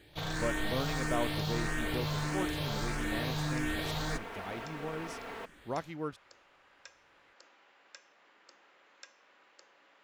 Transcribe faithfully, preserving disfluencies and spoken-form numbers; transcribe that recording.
but learning about the way he built the sports and the way he managed things, the kind of guy he was, Rocky Works